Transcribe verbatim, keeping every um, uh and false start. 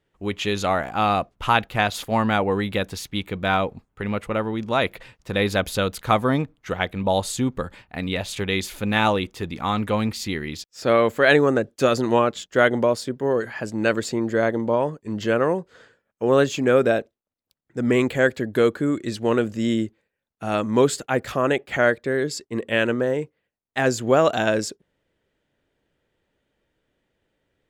which is our uh, podcast format where we get to speak about pretty much whatever we'd like. Today's episode's covering Dragon Ball Super and yesterday's finale to the ongoing series. So for anyone that doesn't watch Dragon Ball Super or has never seen Dragon Ball in general, I want to let you know that the main character Goku is one of the uh, most iconic characters in anime, as well as